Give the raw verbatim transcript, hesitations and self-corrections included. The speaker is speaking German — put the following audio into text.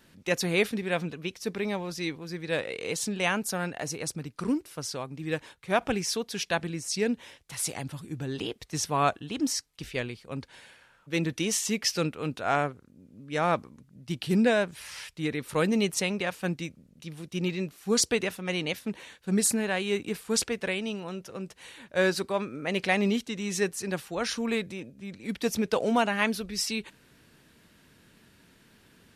der zu helfen, die wieder auf den Weg zu bringen, wo sie, wo sie wieder essen lernt, sondern also erstmal die Grundversorgung, die wieder körperlich so zu stabilisieren, dass sie einfach überlebt. Das war lebensgefährlich. Und wenn du das siehst und, und äh, ja, die Kinder, die ihre Freunde nicht sehen dürfen, die, die, die nicht in Fußball dürfen, meine Neffen vermissen halt auch ihr, ihr Fußballtraining und, und äh, sogar meine kleine Nichte, die ist jetzt in der Vorschule, die, die übt jetzt mit der Oma daheim so ein bisschen.